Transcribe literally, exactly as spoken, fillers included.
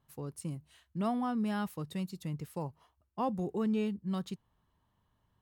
fourteen. N'ọnwa Mee afọ twenty twenty-four, ọ bụ onye nnọchite